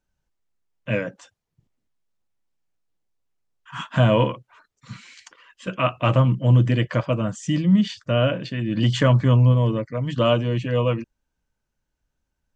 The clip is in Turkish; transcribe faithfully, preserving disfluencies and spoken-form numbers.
Evet. Ha, o a- adam onu direkt kafadan silmiş. Daha şey diyor, lig şampiyonluğuna odaklanmış. Daha diyor şey olabilir.